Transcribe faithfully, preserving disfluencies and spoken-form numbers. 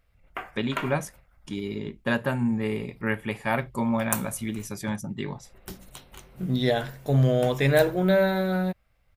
películas que tratan de reflejar cómo eran las civilizaciones antiguas. Ya, como tiene alguna